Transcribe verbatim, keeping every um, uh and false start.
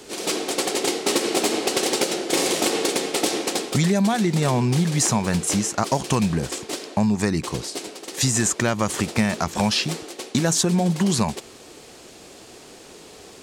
William Hall est né en mille huit cent vingt-six à Horton Bluff, en Nouvelle-Écosse. Fils d'esclaves africains affranchis, il a seulement douze ans.